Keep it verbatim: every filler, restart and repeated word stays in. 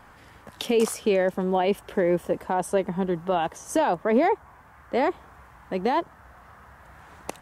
case here from Life Proof that costs like a hundred bucks. So right here, there, like that.